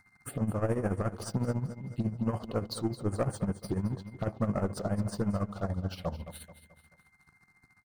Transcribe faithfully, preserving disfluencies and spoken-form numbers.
Von drei Erwachsenen, die noch dazu bewaffnet sind, hat man als Einzelner keine Chance.